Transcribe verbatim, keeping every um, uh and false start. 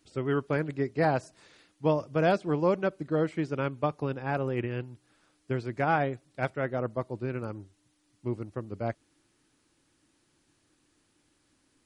So we were planning to get gas. Well, but as we're loading up the groceries and I'm buckling Adelaide in, there's a guy, after I got her buckled in and I'm moving from the back